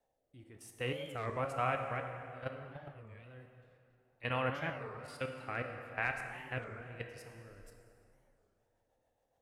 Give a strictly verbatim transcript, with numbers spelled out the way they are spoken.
You could stay side by side right on the other together. And on a track that was so tight and fast, I never really get to somewhere.